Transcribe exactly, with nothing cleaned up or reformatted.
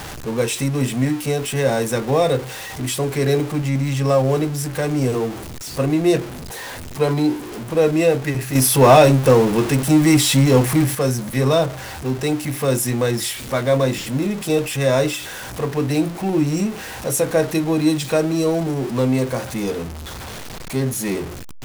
Eu gastei dois mil e quinhentos reais. Agora eles estão querendo que eu dirija lá ônibus e caminhão. Para mim, me, para mim, para me aperfeiçoar, então eu vou ter que investir. Eu fui fazer ver lá, eu tenho que fazer mais, pagar mais mil e quinhentos reais para poder incluir essa categoria de caminhão no, na minha carteira. Quer dizer,